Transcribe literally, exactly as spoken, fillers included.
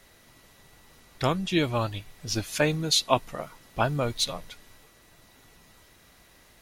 Don Giovanni is a famous opera by Mozart.